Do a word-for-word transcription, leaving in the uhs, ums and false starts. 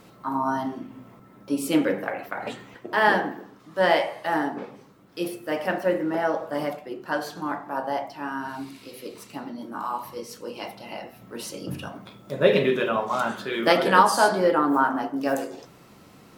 on December thirty-first. Um, but um, if they come through the mail, they have to be postmarked by that time. If it's coming in the office, we have to have received them. And they can do that online too. They can also do it online. They can go to